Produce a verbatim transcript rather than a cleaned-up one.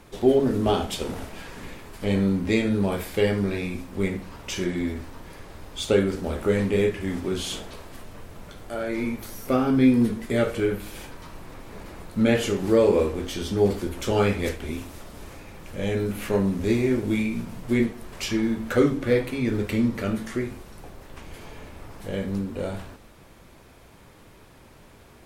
Born in Martin, and then my family went to stay with my granddad, who was a farming out of Mataroa, which is north of Taihape, and from there we went to Kaupaki in the King Country, and uh,